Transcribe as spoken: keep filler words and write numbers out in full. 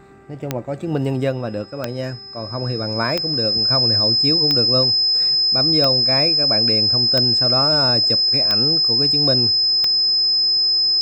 Nói chung là có chứng minh nhân dân là được các bạn nha. Còn không thì bằng lái cũng được, không thì hộ chiếu cũng được luôn. Bấm vô một cái các bạn điền thông tin, sau đó chụp cái ảnh của cái chứng minh